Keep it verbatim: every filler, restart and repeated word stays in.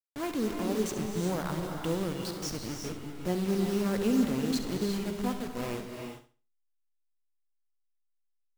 Why do you always eat more outdoors, said Effie, than when we are indoors eating in the proper way?